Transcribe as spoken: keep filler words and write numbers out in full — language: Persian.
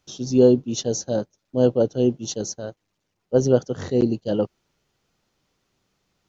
سوزی‌های بیش از حد، محبت‌های بیش از حد، بعضی وقتا خیلی کلافه.